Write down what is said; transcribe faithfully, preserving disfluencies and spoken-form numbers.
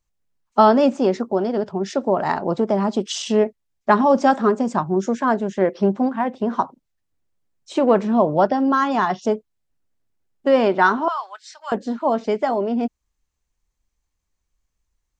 呃，那次也是国内的一个同事过来，我就带他去吃，然后焦糖在小红书上就是评分还是挺好的。去过之后，我的妈呀，谁对？然后我吃过之后，谁在我面前